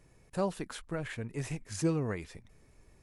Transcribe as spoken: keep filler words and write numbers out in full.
Self-expression is exhilarating.